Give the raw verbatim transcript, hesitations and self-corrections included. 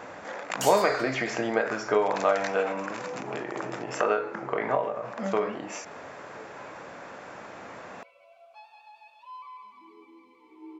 One of my colleagues recently met this girl online, then they, they started going out. Uh. Mm-hmm. So he's